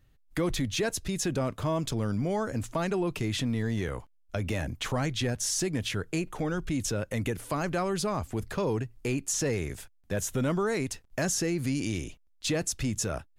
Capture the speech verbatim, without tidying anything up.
Go to jets pizza dot com to learn more and find a location near you. Again, try Jet's signature eight-corner pizza and get five dollars off with code eight save. That's the number eight, S A V E. Jet's Pizza.